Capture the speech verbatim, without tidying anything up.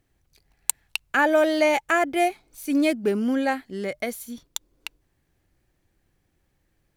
Alɔ lɛ aɖe si nye gbemu la le esi.